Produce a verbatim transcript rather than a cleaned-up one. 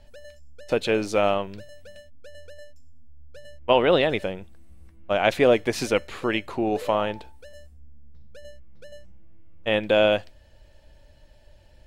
such as, um, well, really anything. Like, I feel like this is a pretty cool find. And, uh,